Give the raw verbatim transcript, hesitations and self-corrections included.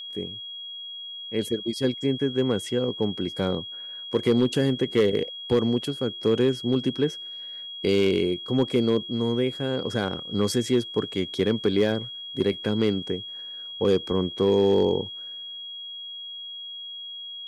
Sí. El servicio al cliente es demasiado complicado, porque hay mucha gente que por muchos factores múltiples, eh, como que no, no deja, o sea, no sé si es porque quieren pelear directamente o de pronto